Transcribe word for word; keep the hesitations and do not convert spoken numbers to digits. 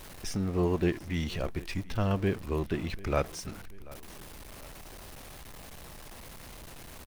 essen würde, wie ich Appetit habe, würde ich platzen.